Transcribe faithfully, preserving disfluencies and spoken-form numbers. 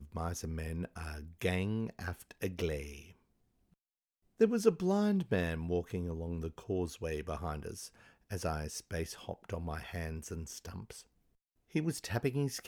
mice and men are gang aft a gley. There was a blind man walking along the causeway behind us as I space hopped on my hands and stumps. He was tapping his